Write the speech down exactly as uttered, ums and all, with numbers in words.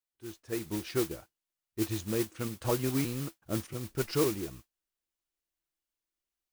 as table sugar. It is made from toluene and from petroleum.